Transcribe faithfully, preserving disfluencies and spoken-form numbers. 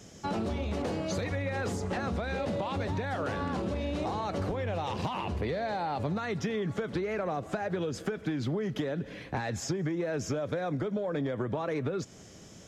C B S F M, Bobby Darin. Ah, Queen of the Hop, yeah, from nineteen fifty-eight on a fabulous fifties weekend at C B S F M. Good morning, everybody. This